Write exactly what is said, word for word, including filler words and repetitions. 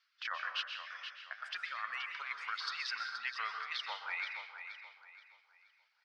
Charge. After the Army, he played for a season in the Negro Baseball League.